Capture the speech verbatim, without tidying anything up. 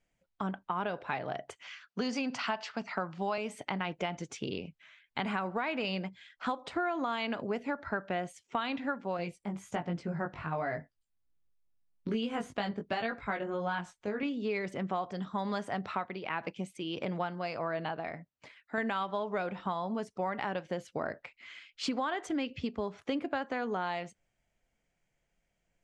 on autopilot, losing touch with her voice and identity, and how writing helped her align with her purpose, find her voice, and step into her power. Lee has spent the better part of the last thirty years involved in homeless and poverty advocacy in one way or another. Her novel, Road Home, was born out of this work. She wanted to make people think about their lives